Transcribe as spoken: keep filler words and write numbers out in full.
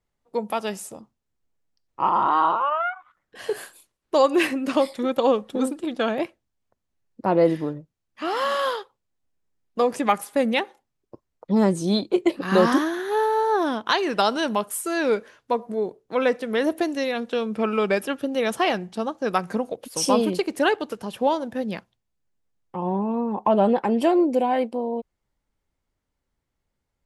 조금 빠져있어. 아, 너는, 너 누, 너 무슨 팀 좋아해? 나 레드불. 너 혹시 막스 팬이야? 당연하지. 너도? 아, 아니, 나는 막스, 막 뭐, 원래 좀 맨세 팬들이랑 좀 별로 레즐 팬들이랑 사이 안 좋잖아? 근데 난 그런 거 없어. 난 그치. 솔직히 드라이버들 다 좋아하는 편이야. 아, 아, 나는 안전 드라이버